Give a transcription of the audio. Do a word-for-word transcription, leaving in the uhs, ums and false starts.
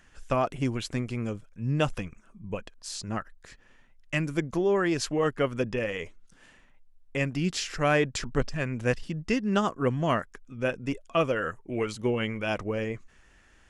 thought he was thinking of nothing but Snark, and the glorious work of the day, and each tried to pretend that he did not remark that the other was going that way.